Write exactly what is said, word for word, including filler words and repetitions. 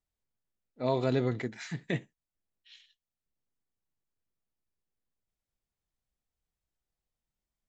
اه غالبا كده.